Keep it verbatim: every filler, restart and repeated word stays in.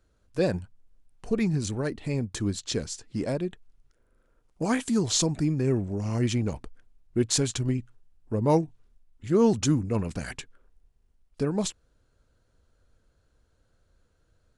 Then, putting his right hand to his chest, he added, "I feel something there rising up. It says to me, 'Rameau, you'll do none of that.' There must